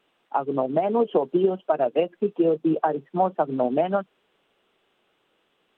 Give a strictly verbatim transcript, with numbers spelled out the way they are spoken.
αγνωμένους, ο οποίος παραδέχθηκε ότι αριθμός αγνωμένων